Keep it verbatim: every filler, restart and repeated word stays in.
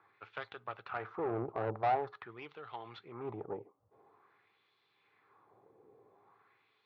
affected by the typhoon are advised to leave their homes immediately.